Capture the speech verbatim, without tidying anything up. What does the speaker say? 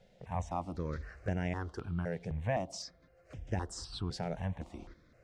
El Salvador than I am to American vets, that's suicidal empathy.